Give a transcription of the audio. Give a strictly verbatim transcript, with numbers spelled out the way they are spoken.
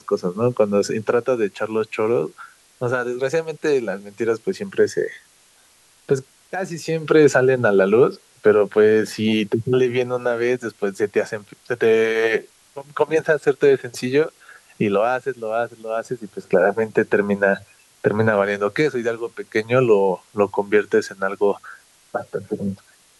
cosas, ¿no? Cuando se trata de echar los choros, o sea, desgraciadamente las mentiras pues siempre se, pues casi siempre salen a la luz, pero pues si te sale bien una vez, después se te hacen, se te comienza a hacerte de sencillo y lo haces, lo haces, lo haces y pues claramente termina, termina valiendo queso y de algo pequeño lo, lo conviertes en algo bastante bonito.